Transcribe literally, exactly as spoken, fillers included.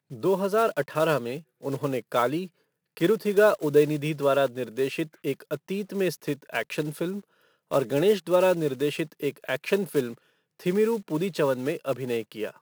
दो हज़ार अठारह में, उन्होंने काली, किरुथिगा उदयनिधि द्वारा निर्देशित एक अतीत में स्थित एक्शन फ़िल्म और गणेश द्वारा निर्देशित एक एक्शन फ़िल्म थिमिरु पुदीचवन में अभिनय किया।